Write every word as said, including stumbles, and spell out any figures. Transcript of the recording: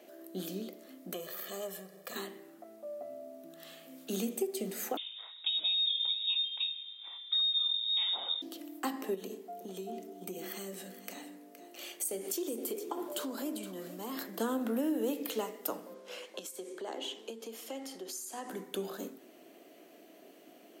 l'île des rêves calmes. Il était une fois appelée l'île des rêves calmes. Cette île était entourée d'une mer d'un bleu éclatant et ses plages étaient faites de sable doré.